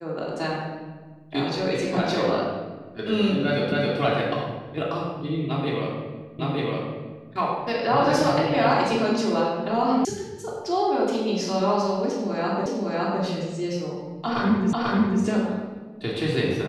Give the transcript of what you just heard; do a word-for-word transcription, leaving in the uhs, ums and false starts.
有了这样，然后就已经很久了。对对，就嗯，那种那种突然间哦，原来啊，明明男朋友了，男朋友了，靠，对，然后我就说，哎，原来已经很久了。然后他们这这这都没有听你说，然后我说为什么我要回，为什么我要跟全世界说啊啊，就这样。对，确实也是。